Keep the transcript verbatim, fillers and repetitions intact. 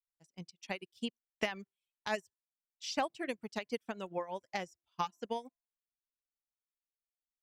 and to try to keep them as sheltered and protected from the world as possible.